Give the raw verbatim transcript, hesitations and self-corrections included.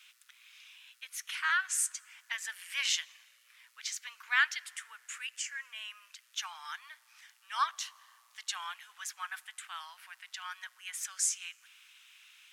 It's cast as a vision which has been granted to a preacher named John, not the John who was one of the twelve or the John that we associate with.